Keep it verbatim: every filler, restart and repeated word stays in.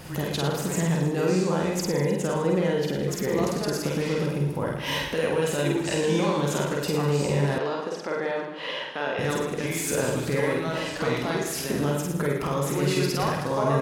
that job, since I had no U I experience, only management experience, which is what they were looking for. But it was an, an enormous opportunity, and I love this program. Uh, it's it's uh, very complex, lots of great policy issues to tackle on it.